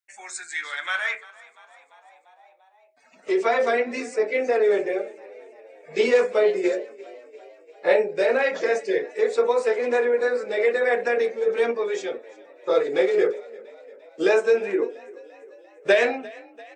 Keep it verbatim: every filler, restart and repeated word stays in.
force is zero. Am I right? If I find the second derivative, df by df, and then I test it, if suppose second derivative is negative at that equilibrium position, sorry, negative, less than zero, then